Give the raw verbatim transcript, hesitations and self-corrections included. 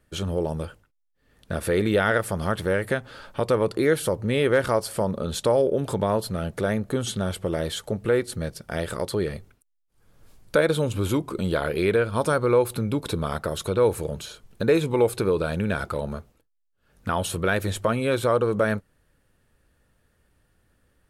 dus een Hollander. Na vele jaren van hard werken had hij wat eerst wat meer weg had van een stal omgebouwd naar een klein kunstenaarspaleis, compleet met eigen atelier. Tijdens ons bezoek een jaar eerder had hij beloofd een doek te maken als cadeau voor ons. En deze belofte wilde hij nu nakomen. Na ons verblijf in Spanje zouden we bij een